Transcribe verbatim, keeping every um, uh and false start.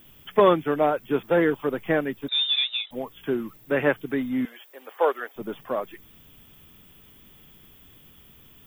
funds are not just there for the county to wants to. They have to be used in the furtherance of this project.